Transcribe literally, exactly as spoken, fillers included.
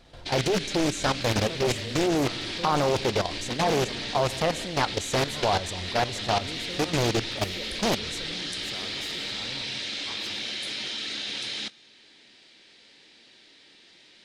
I did tease something that was really unorthodox, and that is I was testing out the SenseWise on Graviscast that needed a twins.